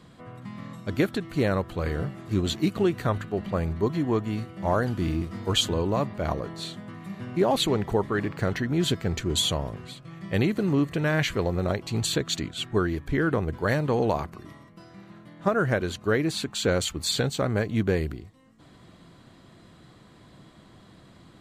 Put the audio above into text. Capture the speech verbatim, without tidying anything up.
A gifted piano player, he was equally comfortable playing boogie-woogie, R and B, or slow love ballads. He also incorporated country music into his songs, and even moved to Nashville in the nineteen sixties, where he appeared on the Grand Ole Opry. Hunter had his greatest success with Since I Met You Baby.